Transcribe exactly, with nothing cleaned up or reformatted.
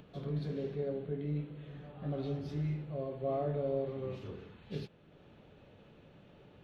भदोही से लेके OPD, emergency, ward और